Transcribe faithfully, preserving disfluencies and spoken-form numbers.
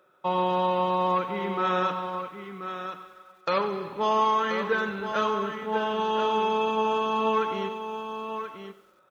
قائما أو قاعدا أو قائما